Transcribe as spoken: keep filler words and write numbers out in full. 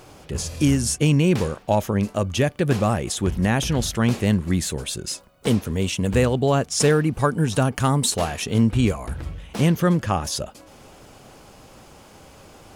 is a neighbor offering objective advice with national strength and resources. Information available at ceritypartners.com slash NPR. And from CASA.